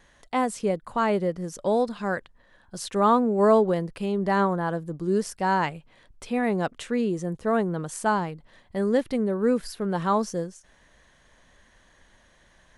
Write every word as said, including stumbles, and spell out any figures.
As he had quieted his old heart, a strong whirlwind came down out of the blue sky, tearing up trees and throwing them aside, and lifting the roofs from the houses.